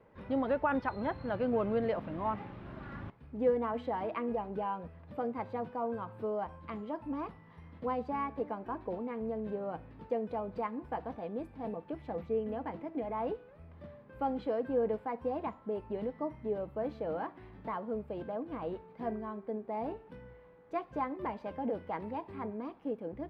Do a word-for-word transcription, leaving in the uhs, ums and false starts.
Nhưng mà cái quan trọng nhất là cái nguồn nguyên liệu phải ngon. Dừa nạo sợi ăn giòn giòn, phần thạch rau câu ngọt vừa, ăn rất mát. Ngoài ra thì còn có củ năng nhân dừa, chân trâu trắng và có thể mix thêm một chút sầu riêng nếu bạn thích nữa đấy. Phần sữa dừa được pha chế đặc biệt giữa nước cốt dừa với sữa, tạo hương vị béo ngậy, thơm ngon tinh tế. Chắc chắn bạn sẽ có được cảm giác thanh mát khi thưởng thức